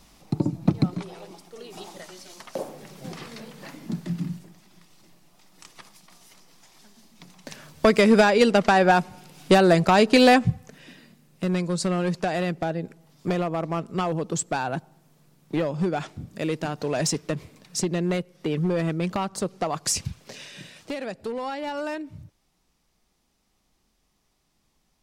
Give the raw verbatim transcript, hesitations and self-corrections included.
Joo, niin varmasti tuli vihreä. Oikein hyvää iltapäivää jälleen kaikille. Ennen kuin sanon yhtään enempää, niin meillä on varmaan nauhoitus päällä. Joo, hyvä. Eli tämä tulee sitten sinne nettiin myöhemmin katsottavaksi. Tervetuloa jälleen.